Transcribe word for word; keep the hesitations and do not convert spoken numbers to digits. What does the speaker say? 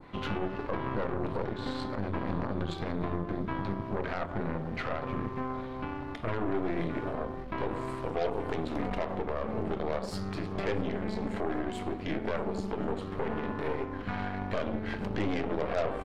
to a better place and, and understanding the, the, what happened and the tragedy. I really, um, of, of all the things we've talked about over the last ten years and four years with you, that was the most poignant day. And being able to have